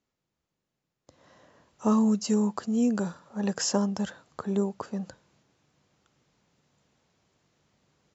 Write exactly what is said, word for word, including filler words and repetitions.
аудиокнига александр клюквин